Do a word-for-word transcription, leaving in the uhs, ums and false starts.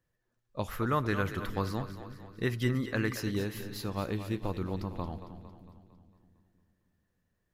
Orphelin dès l'âge de trois ans, Evgueni Alexeïev sera élevé par de lointains parents.